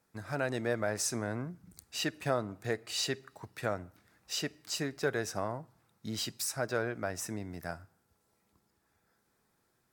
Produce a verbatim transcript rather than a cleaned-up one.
하나님의 말씀은 시편 백십구 편 십칠 절에서 이십사 절 말씀입니다.